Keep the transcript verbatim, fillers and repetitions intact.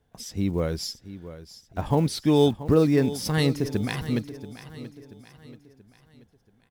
He was a homeschooled, brilliant scientist, a mathematician.